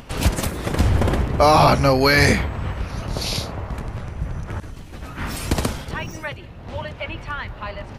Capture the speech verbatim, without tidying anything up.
Oh, no way. Titan ready. Call it any time, pilot.